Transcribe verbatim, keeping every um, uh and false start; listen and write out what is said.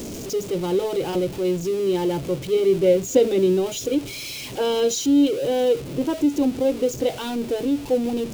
aceste valori ale coeziunii, ale apropierii de semenii noștri. Uh, și, uh, de fapt, este un proiect despre a întări comunitatea.